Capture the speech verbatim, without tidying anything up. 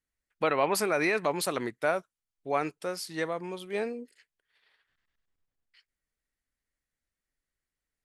Bueno, vamos en la diez, vamos a la mitad. ¿Cuántas llevamos bien?